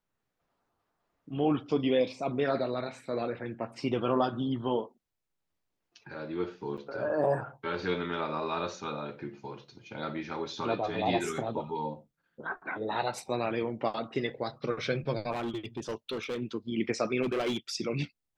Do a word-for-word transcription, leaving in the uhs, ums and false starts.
Molto diversa. A me la Dallara stradale fa impazzire, però la Divo... Eh, la Divo è forte, eh. Però secondo me la Dallara stradale è più forte, cioè capisci, c'ha questo lettone dietro che proprio... La Dallara stradale compà, tiene quattrocento cavalli, pesa ottocento chili, pesa meno della Y.